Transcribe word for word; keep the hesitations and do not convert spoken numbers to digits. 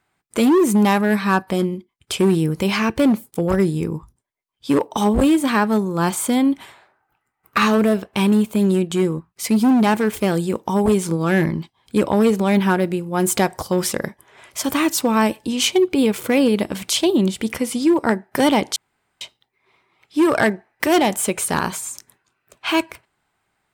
Things never happen to you. They happen for you. You always have a lesson out of anything you do. So you never fail. You always learn. You always learn how to be one step closer. So that's why you shouldn't be afraid of change, because you are good at change. You are good at success. Heck,